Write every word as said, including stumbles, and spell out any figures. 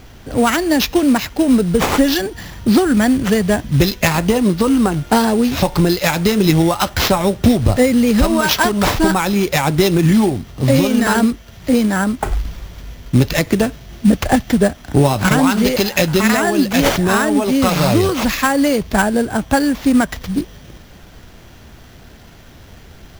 وعندنا شكون محكوم بالسجن ظلما زاد بالاعدام ظلما. اه وي. حكم الاعدام اللي هو اقصى عقوبه اللي هو شكون محكوم عليه اعدام اليوم ظلما. اي نعم اي نعم. متاكده؟ متاكده. واضح. وعندك الادله والاسماء والقضايا. عندي زوز حالات على الاقل في مكتبي.